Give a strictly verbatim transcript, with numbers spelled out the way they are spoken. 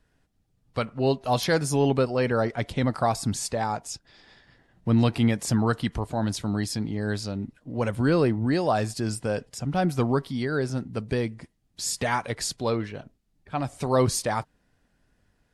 but we'll I'll share this a little bit later. I, I came across some stats when looking at some rookie performance from recent years, and what I've really realized is that sometimes the rookie year isn't the big stat explosion. Kind of throw stats.